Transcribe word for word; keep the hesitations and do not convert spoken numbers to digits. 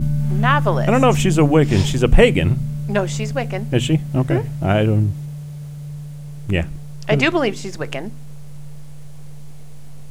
Novelist. I don't know if she's a Wiccan. She's a pagan. No, she's Wiccan. Is she? Okay. Mm-hmm. I don't... Yeah. I do believe she's Wiccan.